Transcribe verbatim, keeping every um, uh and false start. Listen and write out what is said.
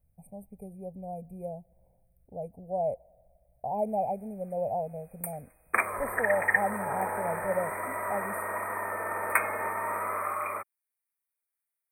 because you have no idea, like, what, I know, I didn't even know what All-American meant before, I mean, after I did it, I just